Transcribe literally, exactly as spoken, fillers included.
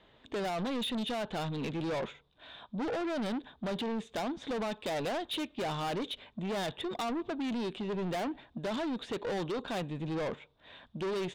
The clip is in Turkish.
devamlı yaşanacağı tahmin ediliyor. Bu oranın Macaristan, Slovakya ile Çekya hariç diğer tüm Avrupa Birliği ülkelerinden daha yüksek olduğu kaydediliyor. Dolayısıyla